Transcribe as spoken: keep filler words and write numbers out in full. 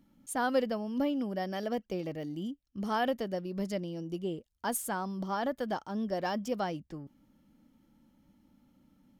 ಸಾವಿರದ ಒಂಬೈನೂರ ನಲವತ್ತೇಳರಲ್ಲಿ ಭಾರತದ ವಿಭಜನೆಯೊಂದಿಗೆ ಅಸ್ಸಾಂ ಭಾರತದ ಅಂಗ ರಾಜ್ಯವಾಯಿತು.